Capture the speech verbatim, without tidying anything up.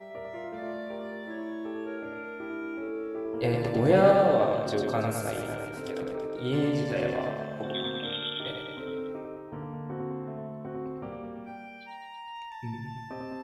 えっと、親は一応関西なんですけど、家自体はほぼ、えー